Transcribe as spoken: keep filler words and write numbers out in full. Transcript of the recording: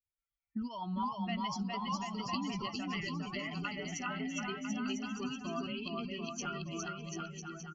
L'uomo venne sottoposto immediatamente ad esami dei fluidi corporei e dei sangue.